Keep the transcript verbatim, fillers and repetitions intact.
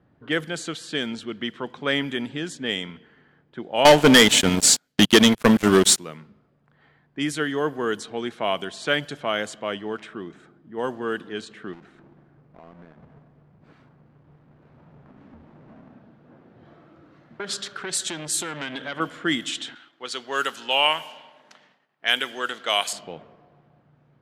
forgiveness of sins would be proclaimed in his name to all the nations, beginning from Jerusalem. These are your words, Holy Father. Sanctify us by your truth. Your word is truth. Amen. The first Christian sermon ever preached was a word of law and a word of gospel.